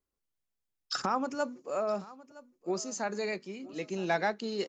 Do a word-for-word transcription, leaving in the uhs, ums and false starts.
हाँ मतलब अ, कोशिश हर जगह की, लेकिन लगा कि